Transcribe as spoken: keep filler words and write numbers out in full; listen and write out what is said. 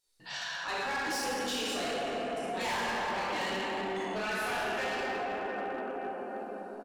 I practiced with the cheese lady. Yeah. And when I finally